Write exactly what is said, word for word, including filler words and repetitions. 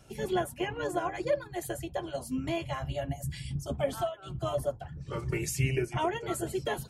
Hijas, las guerras ahora ya no necesitan los mega aviones supersónicos o tal. Los misiles. Ahora necesitas